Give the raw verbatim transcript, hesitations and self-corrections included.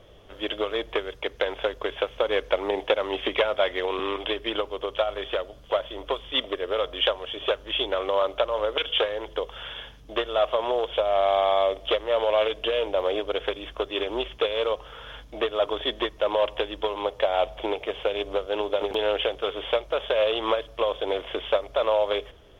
virgolette, perché penso che questa storia è talmente ramificata che un riepilogo totale sia quasi impossibile, però diciamo ci si avvicina al novantanove per cento della famosa, chiamiamola leggenda, ma io preferisco dire mistero, della cosiddetta morte di Paul McCartney, che sarebbe avvenuta nel millenovecentosessantasei ma esplose nel sessantanove